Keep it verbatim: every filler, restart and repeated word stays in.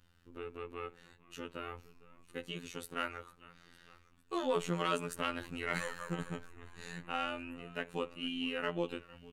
Б-б-б. Что-то... В каких еще странах? Ну, в общем, в разных странах мира. а, так вот, и работают